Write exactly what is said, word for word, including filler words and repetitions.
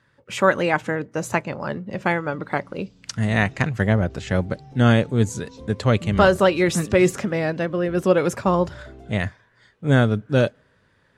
shortly after the second one, if I remember correctly. Yeah, I kind of forgot about the show, but no, it was the toy came Buzz out. Buzz Lightyear Space Command, I believe is what it was called. Yeah. No, the, the